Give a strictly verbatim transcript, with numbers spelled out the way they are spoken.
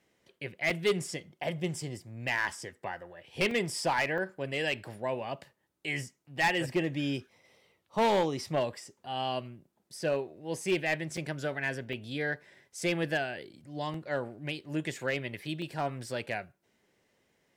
If Edvinsson, Edvinsson is massive, by the way. Him and Seider, when they like grow up, is that is going to be holy smokes. Um, so we'll see if Edvinsson comes over and has a big year. Same with uh, Lung or Lucas Raymond. If he becomes like a